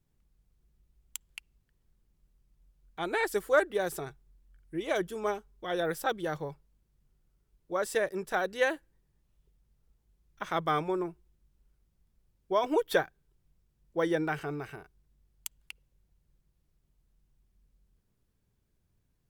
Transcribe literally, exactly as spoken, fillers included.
Anɛɛsefo aduasa reyɛ adwuma wɔ ayaresabea hɔ. Wɔhyɛ ntadeɛ ahabammono. Wɔn ho twa. Wɔyɛ nahanaha.